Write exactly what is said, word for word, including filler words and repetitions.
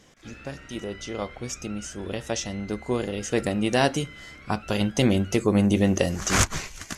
Il partito aggirò queste misure facendo correre i suoi candidati apparentemente come indipendenti.